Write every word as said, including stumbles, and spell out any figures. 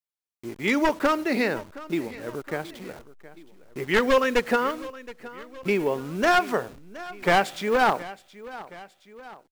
If you will come to Him, He will never cast you out. If you're willing to come, He will never cast you out.